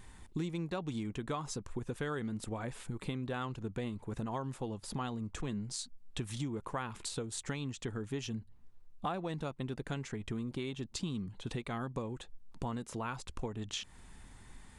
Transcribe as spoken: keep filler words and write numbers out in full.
leaving W to gossip with the ferryman's wife, who came down to the bank with an armful of smiling twins, to view a craft so strange to her vision. I went up into the country to engage a team to take our boat upon its last portage.